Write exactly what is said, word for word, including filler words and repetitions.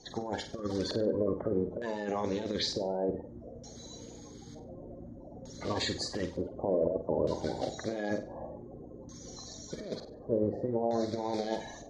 Squash bug was hurting pretty bad on the other side. I should stake this part up a little bit like that. Good. So you see why we're doing that?